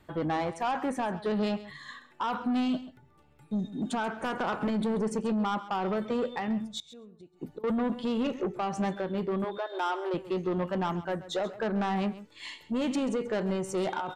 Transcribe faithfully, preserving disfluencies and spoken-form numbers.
देना है। साथ ही साथ जो है आपने साथ साथ आपने जो जैसे कि माँ पार्वती एंड शिव जी की दोनों की ही उपासना करनी, दोनों का नाम लेके दोनों का नाम का जप करना है। ये चीजें करने से आप